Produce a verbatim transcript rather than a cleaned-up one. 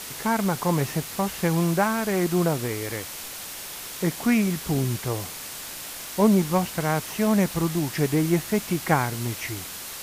Il karma come se fosse un dare ed un avere. E qui il punto. Ogni vostra azione produce degli effetti karmici.